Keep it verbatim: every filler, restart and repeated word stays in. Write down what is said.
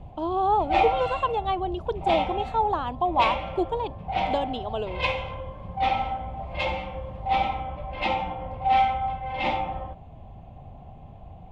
เออกูไม่รู้จะทำยังไงวันนี้คุณเจก็ไม่เข้าร้านปะวะกูก็เลยเดินหนีออกมาเลย